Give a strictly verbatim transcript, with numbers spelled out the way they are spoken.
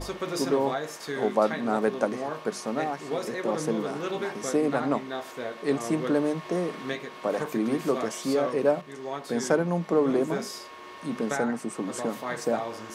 o van a haber tales personajes, esto va a ser las, las escenas, no. Él simplemente, para escribir, lo que hacía era pensar en un problema y pensar en su solución. O sea,